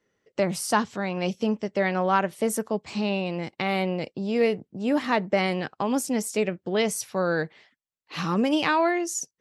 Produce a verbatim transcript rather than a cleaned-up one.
they're suffering. They think that they're in a lot of physical pain. And you had, you had been almost in a state of bliss for how many hours?